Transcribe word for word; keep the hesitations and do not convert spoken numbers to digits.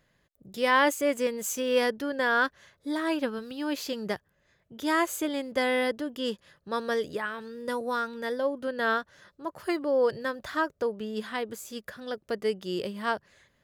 gas agency ꯑꯗꯨꯅ ꯂꯥꯏꯔꯕ ꯃꯤꯑꯣꯏꯁꯤꯡꯗ ꯒ꯭ꯌꯥꯁ ꯁꯤꯂꯤꯟꯗꯔ ꯑꯗꯨꯒꯤ ꯃꯃꯜ ꯌꯥꯝꯅ ꯋꯥꯡꯅ ꯂꯧꯗꯨꯅ ꯃꯈꯣꯏꯕꯨ ꯅꯝꯊꯥꯛ ꯇꯧꯕꯤ ꯍꯥꯏꯕꯁꯤ ꯈꯪꯂꯛꯄꯗꯒꯤ ꯑꯩꯍꯥꯛ